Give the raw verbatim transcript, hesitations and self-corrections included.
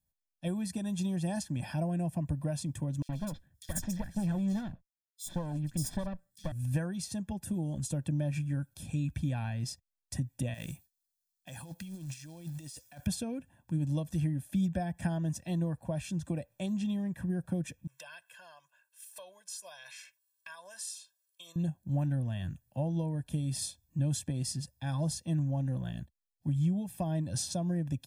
I always get engineers asking me, how do I know if I'm progressing towards my goals? That's exactly how you know. So you can set up a very simple tool and start to measure your K P Is today. I hope you enjoyed this episode. We would love to hear your feedback, comments, and or questions. Go to engineeringcareercoach.com forward slash Alice in Wonderland. All lowercase, no spaces, Alice in Wonderland, where you will find a summary of the